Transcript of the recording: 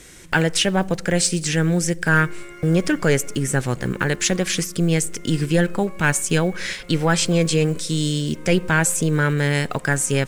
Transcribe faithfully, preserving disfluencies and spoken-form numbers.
Ale trzeba podkreślić, że muzyka nie tylko jest ich zawodem, ale przede wszystkim jest ich wielką pasją i właśnie dzięki tej pasji mamy okazję